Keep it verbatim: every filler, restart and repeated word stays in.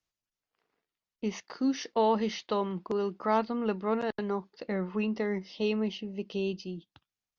Is cúis áthais dom go bhfuil gradam le bronnadh anocht ar mhuintir Hamish Vicéidí.